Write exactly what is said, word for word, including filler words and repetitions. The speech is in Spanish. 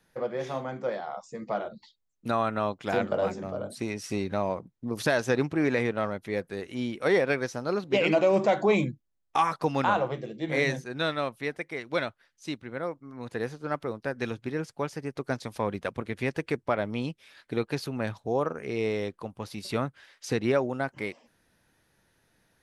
A partir de ese momento ya, sin parar, No, no, sin claro, parar, sin hermano. parar. Sí, sí, no. O sea, sería un privilegio enorme, fíjate. Y, oye, regresando a los Oye, ¿y Beatles. no te gusta Queen? Ah, ¿cómo Ah, los no? Beatles, dime, dime. Es, no, no, fíjate que, bueno, sí, primero me gustaría hacerte una pregunta. De los Beatles, ¿cuál sería tu canción favorita? Porque fíjate que para mí, creo que su mejor eh, composición sería una que